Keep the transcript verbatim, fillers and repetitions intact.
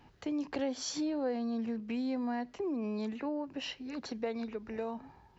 ты некрасивая и нелюбимая ты меня не любишь я тебя не люблю